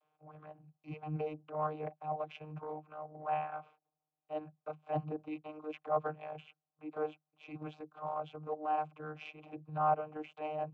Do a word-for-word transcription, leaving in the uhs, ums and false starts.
women even made Doria Alexandrovna laugh, and offended the English governess, because she was the cause of the laughter she did not understand.